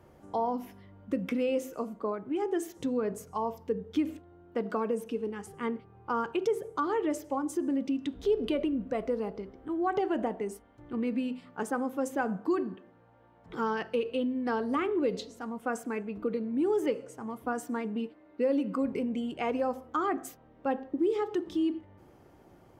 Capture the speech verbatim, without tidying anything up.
of the grace of God. We are the stewards of the gift that God has given us, and uh, it is our responsibility to keep getting better at it, you know, whatever that is. You know, maybe uh, some of us are good uh, in uh, language, some of us might be good in music, some of us might be really good in the area of arts, but we have to keep